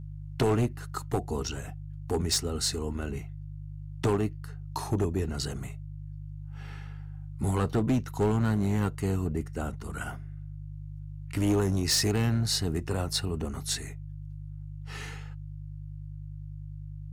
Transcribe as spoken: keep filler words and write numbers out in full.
Tolik k pokoře, pomyslel si Lomeli. Tolik k chudobě na zemi. Mohla to být kolona nějakého diktátora. Kvílení sirén se vytrácelo do noci.